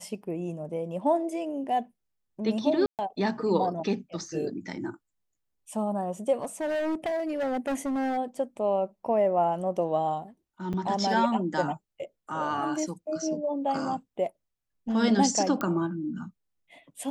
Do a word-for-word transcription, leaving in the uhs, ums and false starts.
しくいいので、日本人ができる役をゲットするみたいな。そうなんです。でもそれを歌うには私のちょっと声は喉はあまた違うんだ。なくて、ああ、そっかそっか。そういう問題もあって、声の質とかもあるんだ。そ